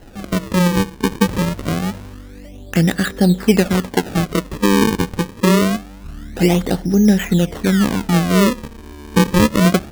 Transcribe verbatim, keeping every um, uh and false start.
eine achtsam zubereitete Tasse Tee, vielleicht auch wunderschöne Klänge und Musik,